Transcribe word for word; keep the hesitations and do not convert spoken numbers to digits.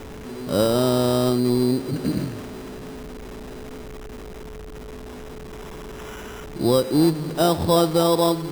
آمين. وإذ أخذ ربك